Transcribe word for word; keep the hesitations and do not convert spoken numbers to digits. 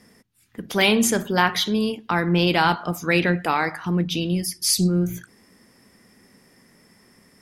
The planes of Lakshmi are made up of radar-dark, homogeneous, smooth